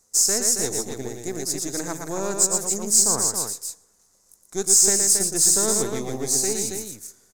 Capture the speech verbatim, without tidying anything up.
It says here what you're going to be given. It says you're going to have words of insight. Good sense and discernment you will receive.